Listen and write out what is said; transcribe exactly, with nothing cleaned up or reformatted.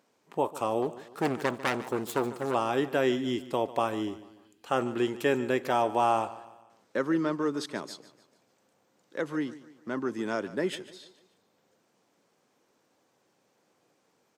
พวกเขาขึ้นกำปั้นขนส่งทั้งหลายได้อีกต่อไปท่านบลิงเกนได้กล่าวว่า Every member of this council, every member of the United Nations